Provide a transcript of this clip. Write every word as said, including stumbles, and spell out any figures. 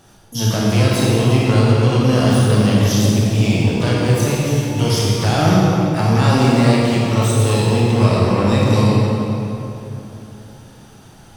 že tam viacej ľudí pravdepodobne, a sú tam nejaké šestky, tak veci, došli tam a mali nejaký proste rituál, alebo niekto